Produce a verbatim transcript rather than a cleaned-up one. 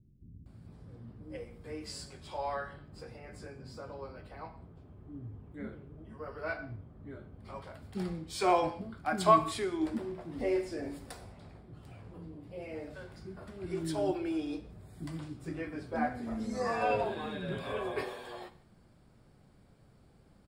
a bass guitar to Hanson to settle an account. Yeah. You remember that? Yeah. Okay. So I talked to Hanson, and he told me to give this back to you. Yeah.